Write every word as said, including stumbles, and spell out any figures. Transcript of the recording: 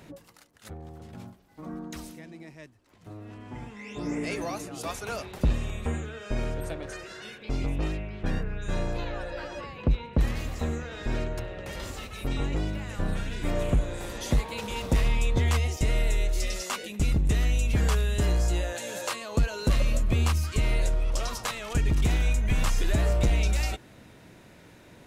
Scanning ahead. Hey Ross, sauce it up. Mix, mix.